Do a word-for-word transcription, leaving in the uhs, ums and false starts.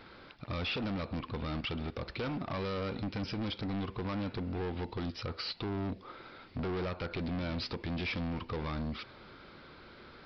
siedem lat nurkowałem przed wypadkiem, ale intensywność tego nurkowania to było w okolicach stu. Były lata, kiedy miałem sto pięćdziesiąt nurkowań.